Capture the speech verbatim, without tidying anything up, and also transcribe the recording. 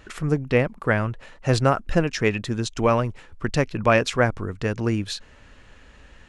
from the damp ground has not penetrated to this dwelling, protected by its wrapper of dead leaves.